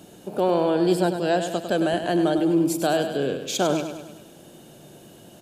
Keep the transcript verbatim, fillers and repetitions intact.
Donc, on les encourage fortement à demander au ministère de changer.